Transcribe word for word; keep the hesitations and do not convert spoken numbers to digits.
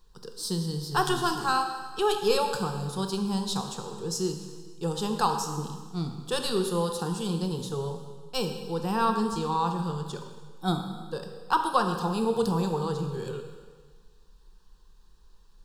的。是是是。那就算他，因为也有可能说今天小球就是有先告知你，嗯，就例如说传讯你跟你说，哎、欸，我等一下要跟吉娃娃去喝酒，嗯，对，啊，不管你同意或不同意，我都已经约了。